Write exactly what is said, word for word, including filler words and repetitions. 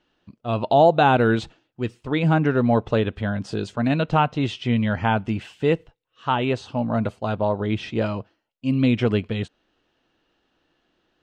of all batters with three hundred or more plate appearances, Fernando Tatis Junior had the fifth highest home run to fly ball ratio in Major League Baseball.